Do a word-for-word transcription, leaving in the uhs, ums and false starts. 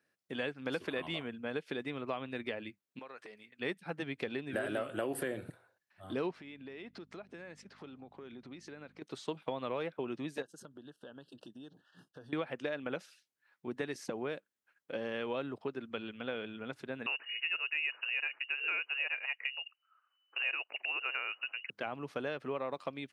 الملف سبحان القديم الله. الملف القديم اللي ضاع مني رجع لي مره تاني. لقيت حد بيكلمني لا بيقول لو لي لو فين؟ اه لو فين، لقيته طلعت ان انا نسيته في الميكرو الاتوبيس اللي انا ركبته الصبح وانا رايح، والاتوبيس ده اساسا بيلف في اماكن كتير. ففي واحد لقى الملف واداه للسواق، آه وقال له خد الب- المل- الملف ده انا كنت عامله، فلقى في الورقه رقمي